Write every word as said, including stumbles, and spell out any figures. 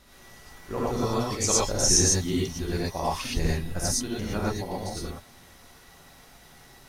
L'empereur exhorta ses alliés qui devaient croire fidèles à soutenir l'indépendance de l'Inde.